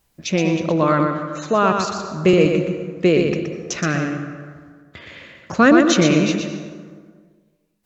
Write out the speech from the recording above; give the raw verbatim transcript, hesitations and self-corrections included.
Change alarm flops big, big time. Climate change